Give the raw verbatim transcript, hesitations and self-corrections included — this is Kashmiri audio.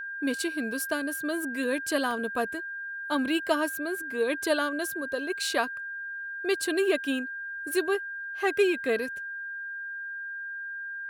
مےٚ چھ ہنٛدستانس منٛز گٲڑۍ چلاونہٕ پتہٕ امریکہس منٛز گٲڑۍ چلاونس متعلق شک۔ مےٚ چھنہٕ یقین ز بہٕ ہیکہٕ یہ کٔرتھ۔